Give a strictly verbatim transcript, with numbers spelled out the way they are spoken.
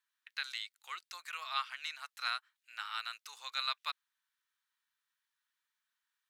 ಅಲ್ಲಿ ಕೊಳ್ತೋಗಿರೋ ಆ ಹಣ್ಣಿನ ಹತ್ರ ನಾನಂತೂ ಹೋಗಲ್ಲಪ್ಪ.